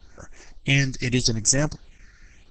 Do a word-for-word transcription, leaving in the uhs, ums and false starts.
and it is an example